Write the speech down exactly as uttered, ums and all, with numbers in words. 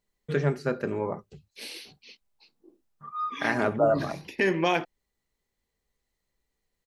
ottocentosette nuova. È una bella macchina. Che macchina.